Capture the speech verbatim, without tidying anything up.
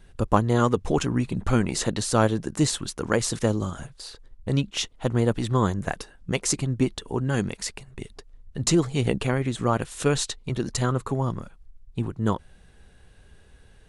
but by now the Puerto Rican ponies had decided that this was the race of their lives, and each had made up his mind that, Mexican bit or no Mexican bit, until he had carried his rider first into the town of Coamo, he would not.